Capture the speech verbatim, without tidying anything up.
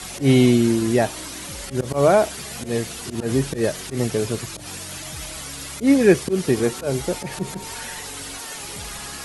Y ya, y papá va les, y les dice ya, tienen que desocupar. Y resulta y resalta